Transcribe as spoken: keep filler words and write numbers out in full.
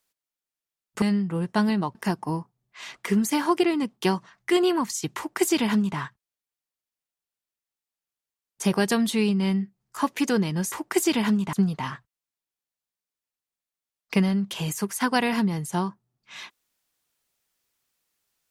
부는 롤빵을 먹하고 금세 허기를 느껴 끊임없이 포크질을 합니다. 제과점 주인은 커피도 내놓 포크질을 합니다. 그는 계속 사과를 하면서